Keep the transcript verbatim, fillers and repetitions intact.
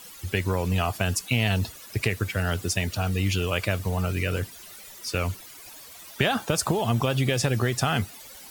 a big role in the offense and the kick returner at the same time. They usually like having one or the other. So, yeah, that's cool. I'm glad you guys had a great time.